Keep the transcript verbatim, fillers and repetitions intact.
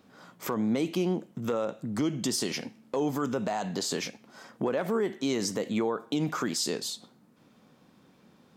from making the good decision over the bad decision. Whatever it is that your increase is,